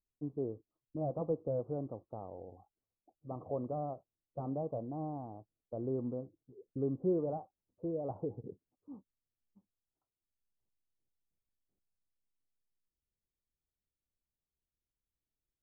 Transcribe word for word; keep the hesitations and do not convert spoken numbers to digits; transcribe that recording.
นี่คือเนี่ยต้องไปเจอเพื่อนเก่าๆบางคนก็จำได้แต่หน้า แต่ลืมไปลืมชื่อไปละชื่ออะไร